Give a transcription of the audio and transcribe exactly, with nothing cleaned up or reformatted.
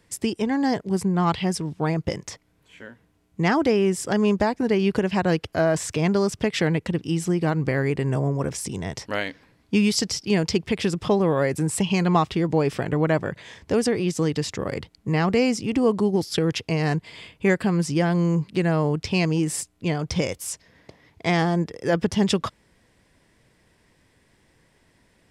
So the internet was not as rampant. Sure. Nowadays, I mean, back in the day, you could have had like a scandalous picture and it could have easily gotten buried and no one would have seen it. Right. You used to, t- you know, take pictures of Polaroids and hand them off to your boyfriend or whatever. Those are easily destroyed. Nowadays, you do a Google search and here comes young, you know, Tammy's, you know, tits and a potential